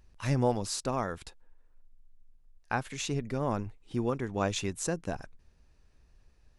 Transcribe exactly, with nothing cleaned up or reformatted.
I am almost starved." After she had gone, he wondered why she had said that.